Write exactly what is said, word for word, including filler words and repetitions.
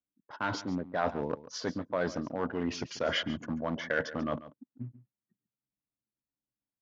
passing the gavel signifies an orderly succession from one chair to another.